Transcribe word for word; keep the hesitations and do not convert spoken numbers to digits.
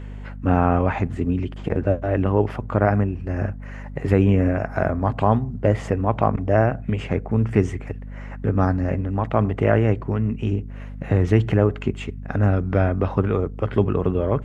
مع واحد زميلي كده، اللي هو بفكر اعمل آه، زي آه، مطعم. بس المطعم ده مش هيكون فيزيكال، بمعنى ان المطعم بتاعي هيكون ايه، آه، زي كلاود كيتشن. انا ب- باخد بطلب الاوردرات